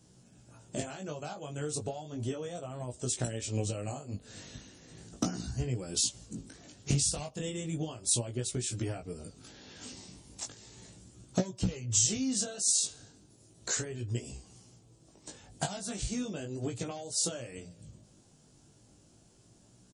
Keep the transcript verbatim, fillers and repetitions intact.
And I know that one. There's a balm in Gilead. I don't know if this congregation knows that or not. And anyways, he stopped at eight eighty-one, so I guess we should be happy with it. Okay, Jesus created me. As a human, we can all say,